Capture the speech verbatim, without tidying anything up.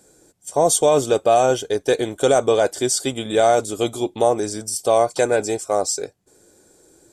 Françoise Lepage était une collaboratrice régulière du Regroupement des éditeurs canadiens-français.